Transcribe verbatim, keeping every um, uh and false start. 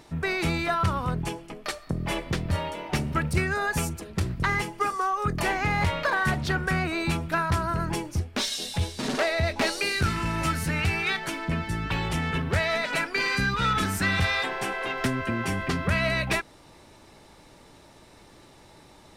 beyond. Produced and promoted by Jamaicans. Reggae music, reggae music, reggae.